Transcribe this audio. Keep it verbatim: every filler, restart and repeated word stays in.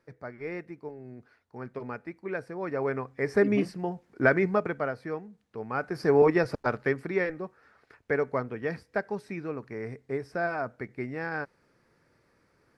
espagueti con, con el tomatico y la cebolla. Bueno, ese mismo, la misma preparación, tomate, cebolla, sartén friendo, pero cuando ya está cocido, lo que es esa pequeña